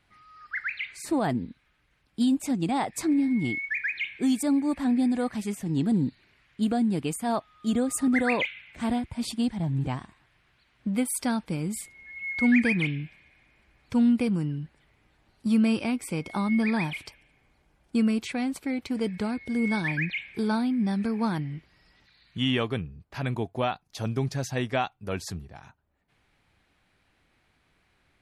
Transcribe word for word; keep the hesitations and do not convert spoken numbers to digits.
수원, 인천이나 청량리, 의정부 방면으로 가실 손님은 이번 역에서 일 호선으로 갈아타시기 바랍니다. This stop is 동대문, 동대문. You may exit on the left. You may transfer to the dark blue line, line number one. 이 역은 타는 곳과 전동차 사이가 넓습니다.